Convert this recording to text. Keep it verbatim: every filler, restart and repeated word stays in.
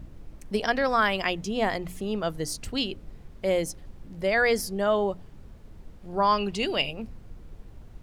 the underlying idea and theme of this tweet is there is no wrongdoing